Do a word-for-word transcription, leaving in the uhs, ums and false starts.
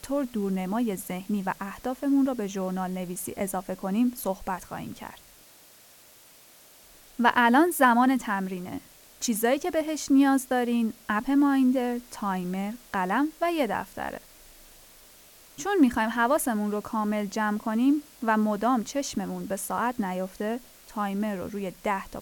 طور دورنمای ذهنی و اهدافمون رو به ژورنال نویسی اضافه کنیم صحبت خواهیم کرد. و الان زمان تمرینه. چیزایی که بهش نیاز دارین اپ مایندر، تایمر، قلم و یه دفتره. چون میخوایم حواسمون رو کامل جمع کنیم و مدام چشممون به ساعت نیفته، تایمر رو روی ده تا